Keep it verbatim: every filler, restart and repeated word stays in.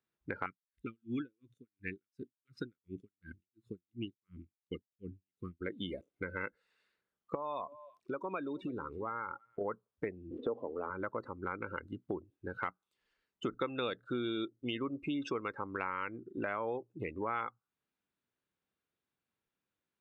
นะครับเรารู้เลยว่าคนในลักษณะของคนแบบนี้คือคนที่มีความอดทนมีความละเอียดนะฮะก็แล้วก็มารู้ทีหลังว่าโอ๊ตเป็นเจ้าของร้านแล้วก็ทำร้านอาหารญี่ปุ่นนะครับจุดกำเนิดคือมีรุ่นพี่ชวนมาทำร้านแล้วเห็นว่า